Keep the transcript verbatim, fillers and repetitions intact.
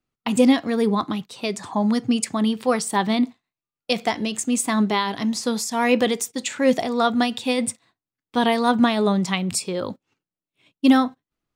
I didn't really want my kids home with me twenty-four seven. If that makes me sound bad, I'm so sorry, but it's the truth. I love my kids, but I love my alone time too. You know,